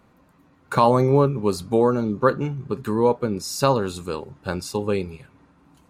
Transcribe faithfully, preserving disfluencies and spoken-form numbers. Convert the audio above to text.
Collingwood was born in Britain but grew up in Sellersville, Pennsylvania.